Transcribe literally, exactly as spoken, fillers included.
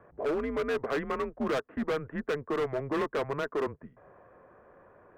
ଭଉଣୀମାନେ ଭାଇମାନଙ୍କୁ ରାକ୍ଷୀ ବାନ୍ଧି ତାଙ୍କର ମଙ୍ଗଳ କାମନା କରନ୍ତି।